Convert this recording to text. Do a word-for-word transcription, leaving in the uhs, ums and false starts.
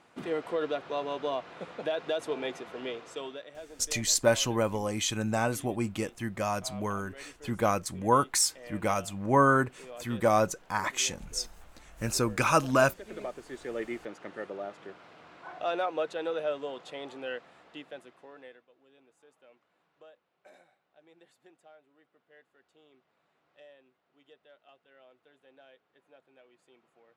favorite quarterback, blah, blah, blah. That, that's what makes it for me. So that it hasn't it's too special revelation, and that is what we get through God's word, through God's works, through God's word, through God's actions. And so God left. What do you think about this U C L A defense compared to last year? Uh, not much. I know they had a little change in their defensive coordinator, but within the system. But, I mean, there's been times where we've prepared for a team, and we get there, out there on Thursday night. It's nothing that we've seen before.